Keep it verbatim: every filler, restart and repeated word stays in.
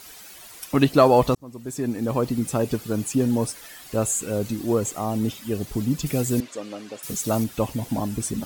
Und ich glaube auch, dass man so ein bisschen in der heutigen Zeit differenzieren muss, dass äh, die U S A nicht ihre Politiker sind, sondern dass das Land doch nochmal ein bisschen